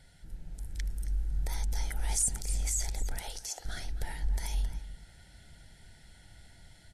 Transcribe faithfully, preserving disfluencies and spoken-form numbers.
that I recently celebrated my birthday.